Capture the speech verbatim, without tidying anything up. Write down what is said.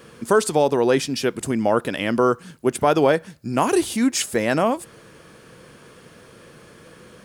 First of all, the relationship between Mark and Amber, which, by the way, not a huge fan of.